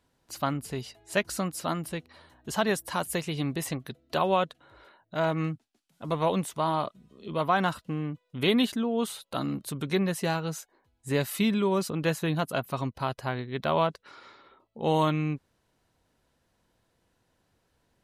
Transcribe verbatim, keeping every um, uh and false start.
zwanzig sechsundzwanzig. Es hat jetzt tatsächlich ein bisschen gedauert, ähm, aber bei uns war über Weihnachten wenig los, dann zu Beginn des Jahres sehr viel los und deswegen hat es einfach ein paar Tage gedauert. Und